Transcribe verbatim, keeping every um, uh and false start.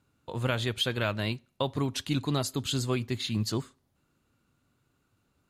W razie przegranej, oprócz kilkunastu przyzwoitych sińców?